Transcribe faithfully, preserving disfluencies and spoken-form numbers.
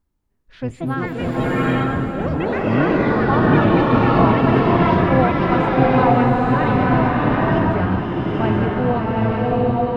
шестнадцать.